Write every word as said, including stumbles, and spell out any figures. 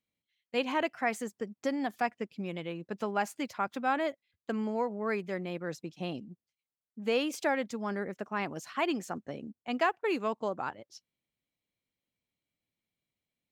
They'd had a crisis that didn't affect the community, but the less they talked about it, the more worried their neighbors became. They started to wonder if the client was hiding something and got pretty vocal about it.